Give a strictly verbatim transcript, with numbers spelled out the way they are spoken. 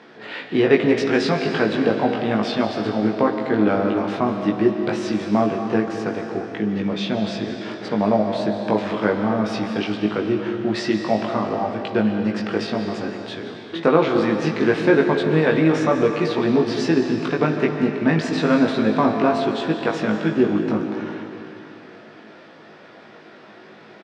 Et avec une expression qui traduit la compréhension, c'est-à-dire qu'on ne veut pas que l'enfant débite passivement le texte avec aucune émotion. À ce moment-là, on ne sait pas vraiment s'il fait juste décoder ou s'il comprend. Alors, on veut qu'il donne une expression dans sa lecture. Tout à l'heure, je vous ai dit que le fait de continuer à lire sans bloquer sur les mots difficiles est une très bonne technique, même si cela ne se met pas en place tout de suite, car c'est un peu déroutant.